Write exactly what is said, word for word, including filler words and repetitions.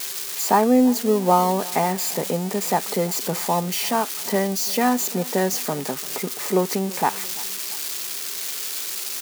Sirens will wail as the interceptors perform sharp turns just meters from the floating platform.